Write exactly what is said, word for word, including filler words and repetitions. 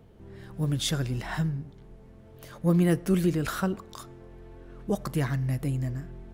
ومن شغل الهم ومن الذل للخلق، واقض عنا ديننا